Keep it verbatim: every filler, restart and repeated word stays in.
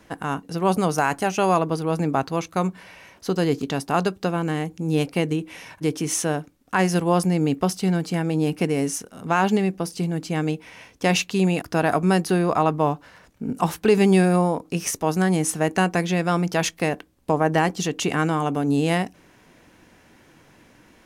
A s rôznou záťažou alebo s rôznym batôžkom sú to deti často adoptované, niekedy deti s, aj s rôznymi postihnutiami, niekedy aj s vážnymi postihnutiami, ťažkými, ktoré obmedzujú alebo ovplyvňujú ich spoznanie sveta, takže je veľmi ťažké povedať, že či áno alebo nie.